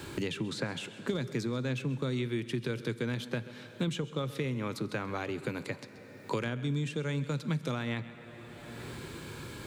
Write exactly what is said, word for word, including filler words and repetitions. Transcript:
Egyes úszás. Következő adásunkkal a jövő csütörtökön este, nem sokkal fél nyolc után várjuk Önöket. Korábbi műsorainkat megtalálják